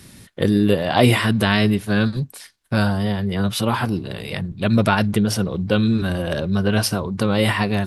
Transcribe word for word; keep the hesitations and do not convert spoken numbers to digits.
ال- اي حد عادي فاهم. فيعني انا بصراحه ال- يعني لما بعدي مثلا قدام آه، مدرسه، قدام اي حاجه